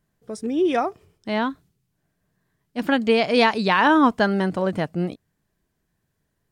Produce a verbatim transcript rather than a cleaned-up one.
Pass mye, ja. Ja. Ja, for det er det, jeg, jeg har hatt den mentaliteten